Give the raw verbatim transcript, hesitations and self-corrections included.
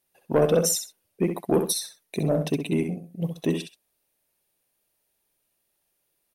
war das Big Woods genannte Gegend noch dicht.